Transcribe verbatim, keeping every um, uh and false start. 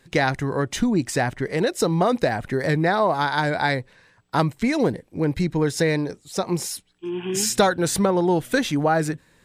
after or two weeks after, and it's a month after. And now I, I, I I'm feeling it when people are saying something's mm-hmm. starting to smell a little fishy. Why is it